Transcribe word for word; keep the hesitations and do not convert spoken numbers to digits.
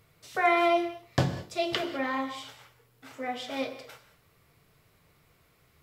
Spray. Take your brush, brush it.